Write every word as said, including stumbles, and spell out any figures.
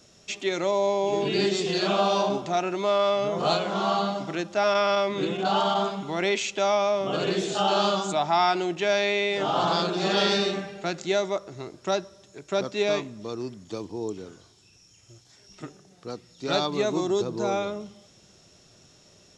Yudhishthiro Dharma Vritam Varishta Sahanujay Pratyavaruddha Bhojana Pratyavaruddha